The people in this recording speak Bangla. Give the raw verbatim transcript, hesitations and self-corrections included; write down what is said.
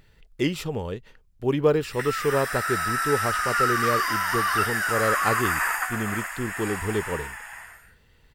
এই সময় পরিবারের সদস্যরা তাকে দ্রুত হাসপাতালে নেয়ার উদ্যোগ গ্রহণ করার আগেই তিনি মৃত্যুর কোলে ঢলে পড়েন